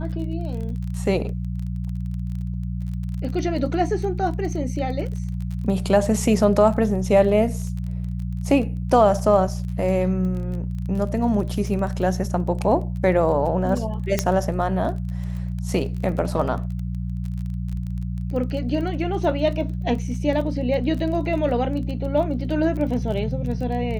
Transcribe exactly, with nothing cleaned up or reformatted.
Ah, qué bien. Sí. Escúchame, ¿tus clases son todas presenciales? Mis clases sí, son todas presenciales. Sí, todas, todas. Eh, no tengo muchísimas clases tampoco, pero unas Ya. tres a la semana, sí, en persona. Porque yo no, yo no sabía que existía la posibilidad. Yo tengo que homologar mi título. Mi título es de profesora. Yo soy profesora de